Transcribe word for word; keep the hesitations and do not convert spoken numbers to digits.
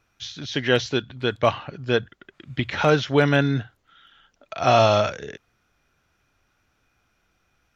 suggests that that that because women uh,